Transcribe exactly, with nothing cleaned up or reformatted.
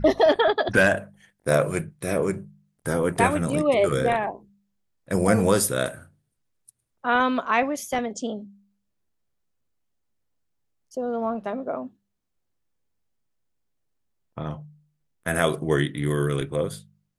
That that would that would that would That would definitely do it. do it. Yeah. And when Yeah. was that? Um, I was seventeen, so it was a long time ago. Oh. And how were you, you were really close?